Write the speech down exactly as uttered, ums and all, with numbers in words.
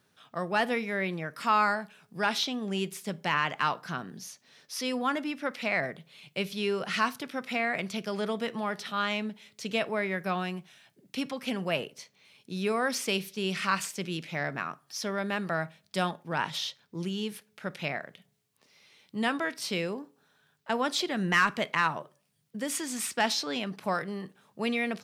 or whether you're in your car, rushing leads to bad outcomes. So you want to be prepared. If you have to prepare and take a little bit more time to get where you're going, people can wait. Your safety has to be paramount. So remember, don't rush. Leave prepared. Number two, I want you to map it out. This is especially important when you're in a